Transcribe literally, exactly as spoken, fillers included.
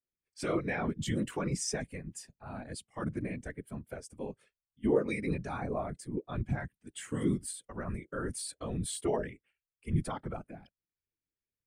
So now, June twenty-second, uh, as part of the Nantucket Film Festival, you're leading a dialogue to unpack the truths around the Earth's own story. Can you talk about that?